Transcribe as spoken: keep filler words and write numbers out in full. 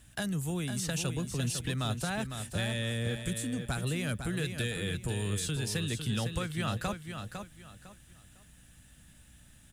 À nouveau, Elissa Sherbrooke pour une supplémentaire. Euh, Peux-tu nous parler un peu là, de, pour ceux et celles qui ne l'ont pas vu encore?